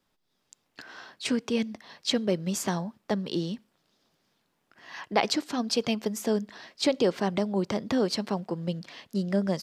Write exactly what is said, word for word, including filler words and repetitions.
Chu Tiên, chương bảy mươi sáu, tâm ý. Đại trúc phong trên Thanh Vân Sơn, Chuân Tiểu Phàm đang ngồi thẫn thờ trong phòng của mình, nhìn ngơ ngẩn